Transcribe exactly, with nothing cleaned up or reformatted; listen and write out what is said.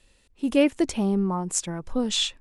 He gave the tame monster a push.